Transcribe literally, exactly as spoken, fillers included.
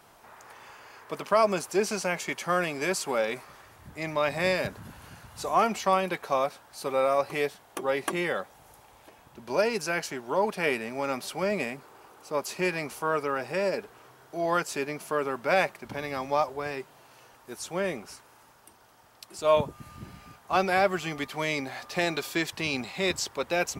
But the problem is this is actually turning this way in my hand. So I'm trying to cut so that I'll hit right here. The blade's actually rotating when I'm swinging, so it's hitting further ahead, or it's hitting further back, depending on what way it swings. So I'm averaging between ten to fifteen hits, but that's